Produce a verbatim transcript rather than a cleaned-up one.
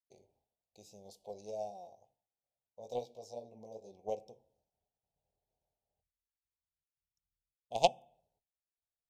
que si nos podía otra vez pasar el número del huerto. Ajá.